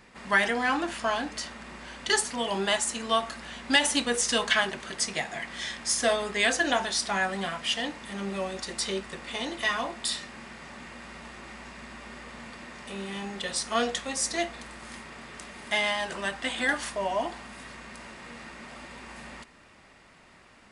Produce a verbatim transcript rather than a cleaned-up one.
right around the front. Just a little messy look. Messy but still kind of put together. So there's another styling option, and I'm going to take the pin out and just untwist it and let the hair fall.